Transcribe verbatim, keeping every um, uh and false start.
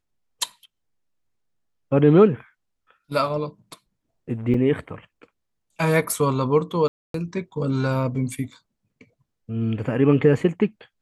بايرن ميونخ. لا غلط. اديني اختر. اياكس ولا بورتو ولا سيلتيك ولا بنفيكا؟ مم، ده تقريبا كده سيلتيك.